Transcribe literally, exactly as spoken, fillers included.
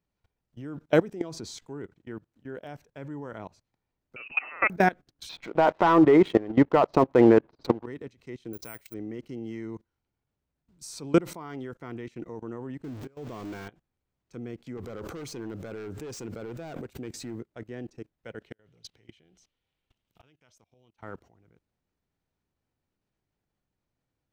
You're, everything else is screwed. You're, you're effed everywhere else. That, that foundation, and you've got something that, some great education that's actually making you, solidifying your foundation over and over, you can build on that to make you a better person and a better this and a better that, which makes you, again, take better care of those patients. I think that's the whole entire point of it.